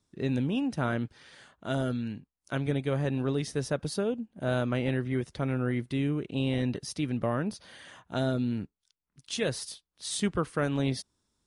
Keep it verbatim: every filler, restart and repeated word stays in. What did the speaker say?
in the meantime, um, I'm going to go ahead and release this episode, uh, my interview with Tananarive Due and Stephen Barnes. Um, just super friendly,